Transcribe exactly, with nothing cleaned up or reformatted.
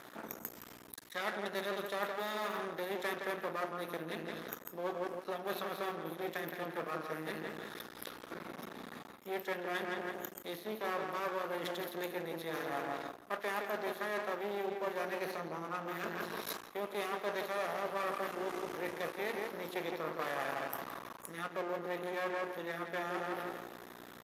Chart में देखें तो चार्ट में हम डेली टाइम फ्रेम पर बात नहीं करेंगे, बहुत बहुत लंबे समय से हम वीकली टाइम फ्रेम पर बात करेंगे। ये ट्रेंड लाइन है, इसी का भाव और रेजिस्टेंस लेके नीचे आ रहा है, बट यहाँ पर देखा है तभी ये ऊपर जाने की संभावना में है, क्योंकि यहाँ पर देखा है हर बार अपन लोड को ब्रेक करके नीचे की तरफ आया है। यहाँ पर लोड ब्रेक किया और फिर यहाँ पे आया